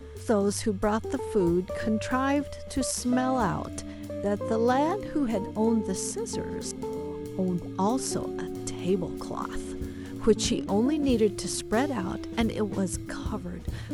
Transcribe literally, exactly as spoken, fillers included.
Those who brought the food contrived to smell out that the lad who had owned the scissors owned also a tablecloth, which he only needed to spread out, and it was covered